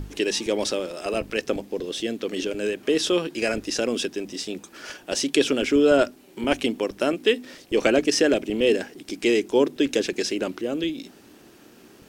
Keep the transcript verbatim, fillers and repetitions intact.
Quiere decir que vamos a, a dar préstamos por doscientos millones de pesos y garantizaron setenta y cinco. Así que es una ayuda más que importante y ojalá que sea la primera y que quede corto y que haya que seguir ampliando y